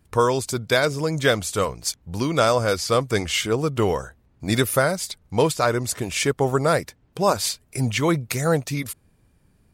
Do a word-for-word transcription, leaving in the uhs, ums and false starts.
Pearls to dazzling gemstones, Blue Nile has something she'll adore. Need it fast? Most items can ship overnight. Plus, enjoy guaranteed